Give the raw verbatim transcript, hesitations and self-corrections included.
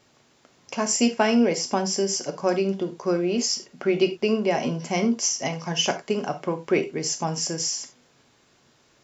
classifying responses according to queries, predicting their intents and constructing appropriate responses.